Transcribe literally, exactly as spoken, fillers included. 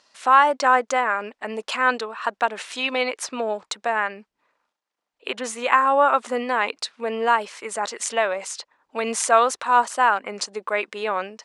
Fire died down, and the candle had but a few minutes more to burn. It was the hour of the night when life is at its lowest, when souls pass out into the great beyond.